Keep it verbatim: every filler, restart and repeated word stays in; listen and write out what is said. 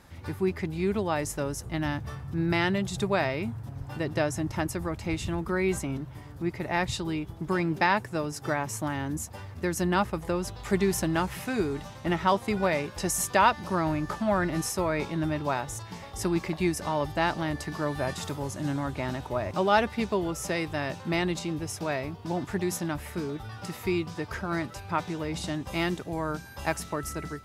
If we could utilize those in a managed way that does intensive rotational grazing, we could actually bring back those grasslands. There's enough of those, produce enough food in a healthy way to stop growing corn and soy in the Midwest. So we could use all of that land to grow vegetables in an organic way. A lot of people will say that managing this way won't produce enough food to feed the current population and or exports that are required.